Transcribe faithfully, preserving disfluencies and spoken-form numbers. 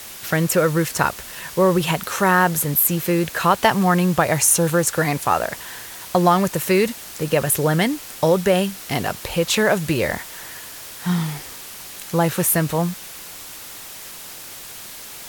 friend to a rooftop where we had crabs and seafood caught that morning by our server's grandfather. Along with the food, they gave us lemon, Old Bay, and a pitcher of beer. Life was simple.